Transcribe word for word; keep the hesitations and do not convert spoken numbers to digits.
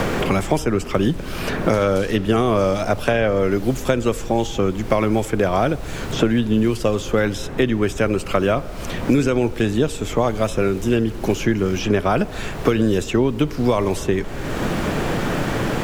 entre la France et l'Australie. Euh, et bien, euh, après euh, le groupe Friends of France euh, du Parlement fédéral, celui du New South Wales et du Western Australia, nous avons le plaisir ce soir, grâce à notre dynamique consul général, Paul Ignacio, de pouvoir lancer